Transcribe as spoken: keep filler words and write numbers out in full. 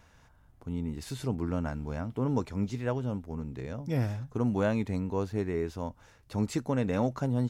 본인이 이제 스스로 물러난 모양 또는 뭐 경질이라고 저는 보는데요. 예. 그런 모양이 된 것에 대해서 정치권의 냉혹한